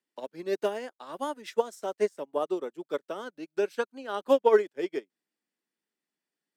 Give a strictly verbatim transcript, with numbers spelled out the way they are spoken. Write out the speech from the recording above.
અભિનેતાએ આવા વિશ્વાસ સાથે સંવાદો રજૂ કરતાં દિગ્દર્શકની આંખો પહોળી થઈ ગઈ.